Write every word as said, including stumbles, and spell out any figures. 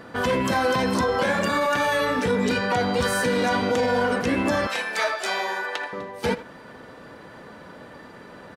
Fais-ta lettre au Père Noël, n'oublie pas que c'est l'amour du monde.